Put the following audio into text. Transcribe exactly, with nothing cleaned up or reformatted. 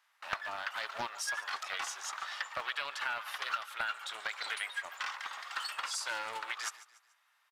and I, I won some of the cases, but we don't have enough land to make a living from. So we just